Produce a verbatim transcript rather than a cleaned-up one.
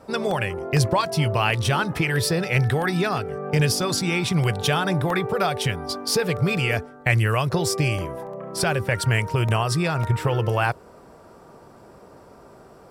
in the Morning is brought to you by John Peterson and Gordy Young in association with John and Gordy Productions, Civic Media, and your Uncle Steve. Side effects may include nausea, uncontrollable appetite.